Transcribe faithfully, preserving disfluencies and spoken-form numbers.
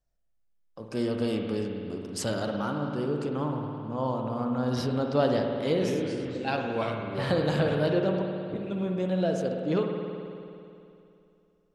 Ok, ok, pues, o sea, hermano, te digo que no, no, no, no es una toalla, es el Es agua. agua. La verdad, yo tampoco entiendo muy bien el acertijo.